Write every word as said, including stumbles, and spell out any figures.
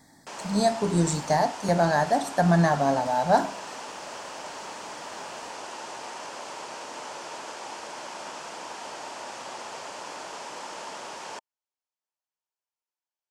Tenia curiositat i a vegades demanava a la baba